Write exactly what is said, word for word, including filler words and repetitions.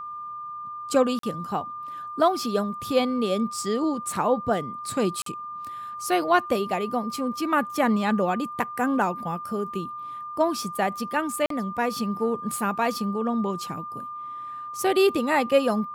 就你幸福，拢是用天然植物草本萃取。所以我第一甲你讲，像即马遮尔热，你逐工流汗烤地，讲实在，一工洗两摆身躯、三摆身躯拢无超过。所以你一定要加用